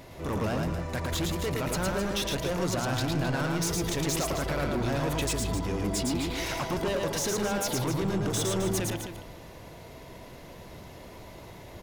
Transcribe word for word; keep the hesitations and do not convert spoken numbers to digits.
Problém? Tak přijďte dvacátého čtvrtého září na náměstí Přemysla Otakara druhého. v Českých Budějovicích a poté od sedmnácti hodin do Solnice